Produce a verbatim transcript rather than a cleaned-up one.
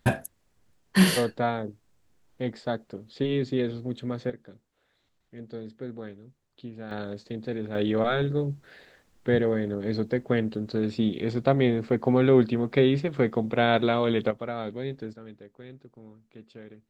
Total, exacto. Sí, sí, eso es mucho más cerca. Entonces, pues bueno, quizás te interesa ahí o algo, pero bueno, eso te cuento. Entonces, sí, eso también fue como lo último que hice, fue comprar la boleta para Bad Bunny, entonces también te cuento, como qué chévere.